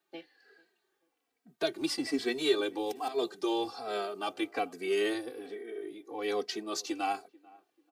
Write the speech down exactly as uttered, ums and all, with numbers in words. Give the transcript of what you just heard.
Tak myslím si, že nie, lebo málo kto napríklad vie o jeho činnosti na